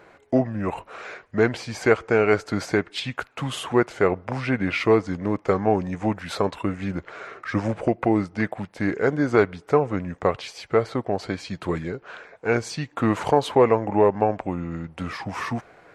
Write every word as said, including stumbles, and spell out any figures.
au mur. Même si certains restent sceptiques, tous souhaitent faire bouger les choses et notamment au niveau du centre-ville. Je vous propose d'écouter un des habitants venus participer à ce conseil citoyen, ainsi que François Langlois, membre de Chouf Chouf.